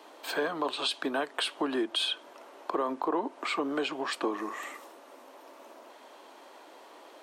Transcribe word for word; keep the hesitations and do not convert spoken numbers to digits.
Fem els espinacs bullits, però en cru són més gustosos.